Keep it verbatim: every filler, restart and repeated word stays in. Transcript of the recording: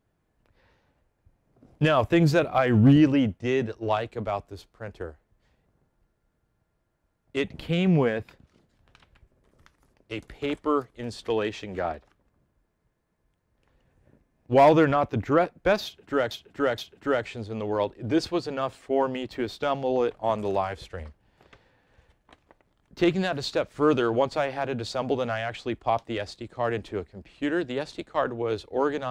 Now, things that I really did like about this printer. It came with a paper installation guide. While they're not the direct, best direct, direct, directions in the world, this was enough for me to assemble it on the live stream. Taking that a step further, once I had it assembled and I actually popped the S D card into a computer, the S D card was organized